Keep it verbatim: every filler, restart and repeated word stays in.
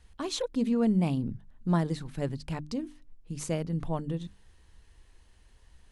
"I shall give you a name, my little feathered captive," he said and pondered.